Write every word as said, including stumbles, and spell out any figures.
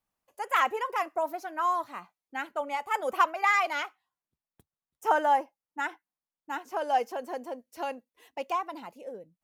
จ้าจ๋าพี่ต้องการโปรเฟชชั่นอลค่ะนะตรงเนี้ยถ้าหนูทำไม่ได้นะเชิญเลยนะนะเชิญเลยเชิญเชิญเชิญเชิญไปแก้ปัญหาที่อื่น